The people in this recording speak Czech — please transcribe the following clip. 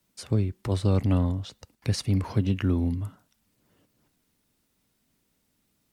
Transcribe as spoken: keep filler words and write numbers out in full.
svoji pozornost ke svým chodidlům.